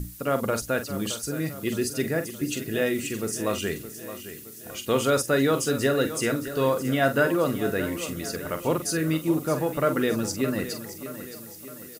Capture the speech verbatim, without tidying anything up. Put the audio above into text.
быстро обрастать мышцами и достигать впечатляющего сложения. А что же остается делать тем, кто не одарен выдающимися пропорциями и у кого проблемы с генетикой?